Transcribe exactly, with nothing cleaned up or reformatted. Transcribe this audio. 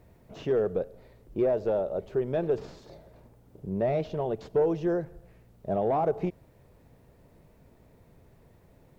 sure, but he has a, a tremendous national exposure, and a lot of people